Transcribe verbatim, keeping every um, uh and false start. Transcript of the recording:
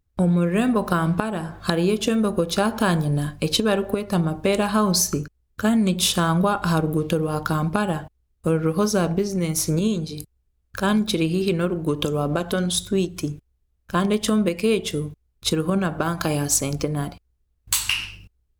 Omu rurembo Kampala hariyo ekyombeko kya kanyina eki barikweta Mapeera House kandi nikishangwa aha ruguuto rwa Kampala oruriho za bizinesi nyingi kandi kiri haihi n'oruguuto rwa Button Street kandi ekyombeko ekyo kiriho na banka ya Centenary.